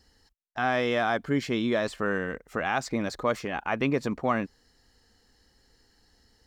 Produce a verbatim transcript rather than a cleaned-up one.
I uh, I appreciate you guys for, for asking this question. I think it's important.